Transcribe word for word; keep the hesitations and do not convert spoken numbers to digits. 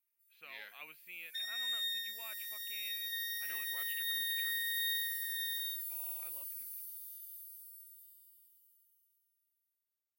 So yeah. I was seeing, and I don't know, did you watch fucking... I know Dude, it, watch the Goof Troop. Oh, I love Goof.